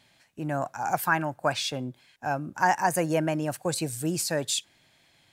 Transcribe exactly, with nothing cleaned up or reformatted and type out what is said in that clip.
You know, a final question. Um, as a Yemeni, of course, you've researched